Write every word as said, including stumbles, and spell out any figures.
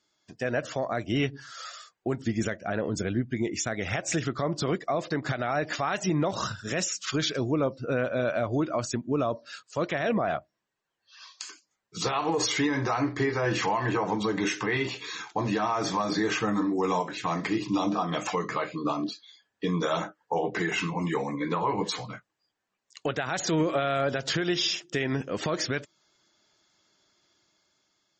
der Netfonds A G und wie gesagt einer unserer Lieblinge. Ich sage herzlich willkommen zurück auf dem Kanal, quasi noch restfrisch erholt, äh, erholt aus dem Urlaub, Volker Hellmeier. Servus, vielen Dank, Peter. Ich freue mich auf unser Gespräch. Und ja, es war sehr schön im Urlaub. Ich war in Griechenland, einem erfolgreichen Land in der Europäischen Union, in der Eurozone. Und da hast du äh, natürlich den Volkswirt